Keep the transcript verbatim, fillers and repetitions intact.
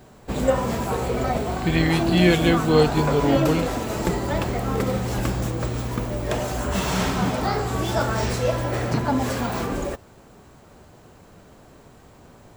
Переведи Олегу один рубль.